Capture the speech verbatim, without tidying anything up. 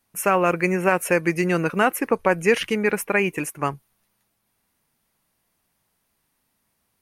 Потенциала Организации Объединенных Наций по поддержке миростроительства.